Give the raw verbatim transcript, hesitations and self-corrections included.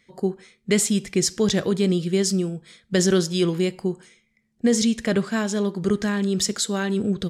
desítky spoře oděných vězňů, bez rozdílu věku, nezřídka docházelo k brutálním sexuálním útokům.